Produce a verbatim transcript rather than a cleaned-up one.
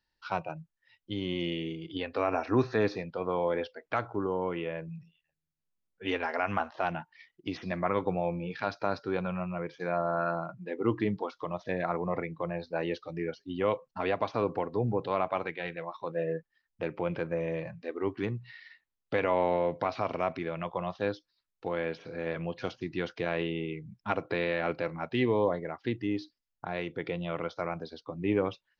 Manhattan. Y, y en todas las luces, y en todo el espectáculo, y en, y en la Gran Manzana. Y sin embargo, como mi hija está estudiando en una universidad de Brooklyn, pues conoce algunos rincones de ahí escondidos. Y yo había pasado por Dumbo, toda la parte que hay debajo de- del puente de, de Brooklyn, pero pasas rápido, no conoces pues eh, muchos sitios que hay arte alternativo, hay grafitis, hay pequeños restaurantes escondidos.